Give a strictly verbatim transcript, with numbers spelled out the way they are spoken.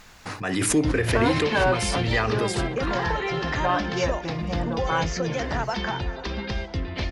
Ma gli fu preferito Massimiliano d'Asburgo.